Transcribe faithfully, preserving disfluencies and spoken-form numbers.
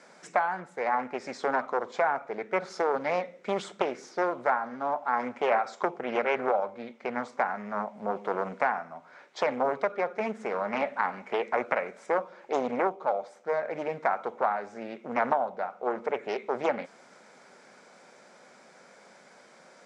distanze, anche si sono accorciate le persone, più spesso vanno anche a scoprire luoghi che non stanno molto lontano. C'è molta più attenzione anche al prezzo e il low cost è diventato quasi una moda, oltre che ovviamente